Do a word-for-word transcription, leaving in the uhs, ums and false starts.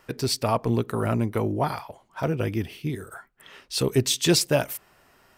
to stop and look around and go, wow, how did I get here? So it's just that